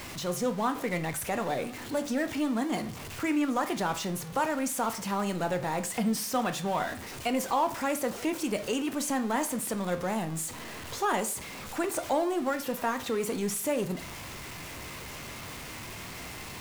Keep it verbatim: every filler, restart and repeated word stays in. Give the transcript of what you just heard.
Essentials you'll want for your next getaway, like European linen, premium luggage options, buttery soft Italian leather bags, and so much more. And it's all priced at fifty to eighty percent less than similar brands. Plus, Quince only works with factories that use safe and